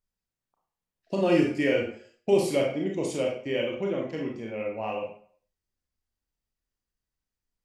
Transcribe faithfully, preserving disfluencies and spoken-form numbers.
Honnan jöttél? Hol születtél? Mikor születtél? Hogyan kerültél erre a vállalat?